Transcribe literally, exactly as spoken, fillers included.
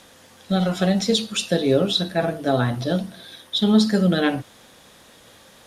Les referències posteriors, a càrrec de l'àngel, són les que donaran